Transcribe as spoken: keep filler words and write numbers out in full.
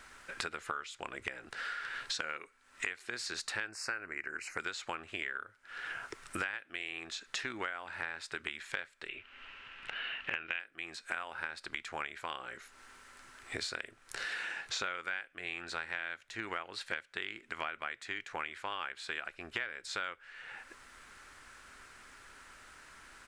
to the first one again. So if this is ten centimeters for this one here, that means two L has to be fifty. And that means L has to be twenty-five, you see. So that means I have two L is fifty divided by two, twenty-five. See, I can get it. So